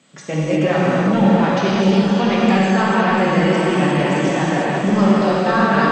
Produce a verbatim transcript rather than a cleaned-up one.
Extendegram, nu face nimic, conectați camera de destinare asistată, numărul total